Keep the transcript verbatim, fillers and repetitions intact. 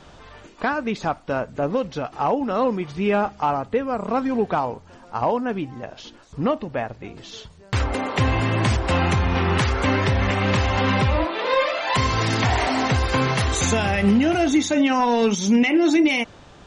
Cada dissabte de dotze a una del migdia a la teva ràdio local, a Ona Bitlles. No t'ho perdis. Senyores i senyors, nenes i nens...